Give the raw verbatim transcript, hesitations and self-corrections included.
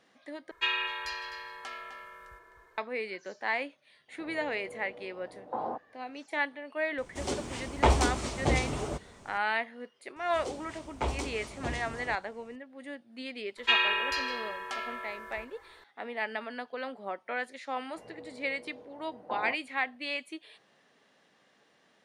হতো হয়ে যেত, তাই সুবিধা হয়েছে আর কি এবছর। তো আমি চান টান করে লক্ষ্মী ঠাকুর পুজো দিলাম, মা পুজো দেয়নি। আর হচ্ছে মা ওগুলো ঠাকুর দিয়ে দিয়েছে, মানে আমাদের রাধা গোবিন্দের পুজো দিয়ে দিয়েছে সকালবেলা, কিন্তু তখন টাইম পাইনি। আমি রান্না বান্না করলাম, ঘরটার আজকে সমস্ত কিছু ঝেড়েছি, পুরো বাড়ি ঝাড় দিয়েছি।